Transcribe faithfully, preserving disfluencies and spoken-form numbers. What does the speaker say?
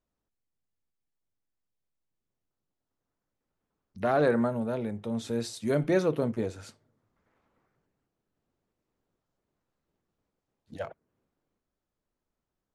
Dale, hermano, dale. Entonces, ¿yo empiezo o tú empiezas? Ya.